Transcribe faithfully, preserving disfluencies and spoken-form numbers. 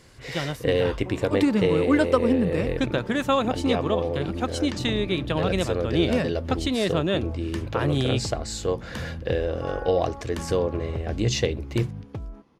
되지 않았습니다. 에, 어떻게 된 거예요? 올렸다고 했는데. 그러니까 그래서 혁신이 물어 혁신이 측의 입장을 확인해 봤더니 예. 혁신위에서는 아니 o altre zone adiacenti